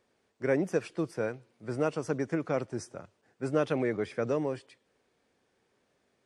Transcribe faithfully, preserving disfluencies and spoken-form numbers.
Granice w sztuce wyznacza sobie tylko artysta. Wyznacza mu jego świadomość,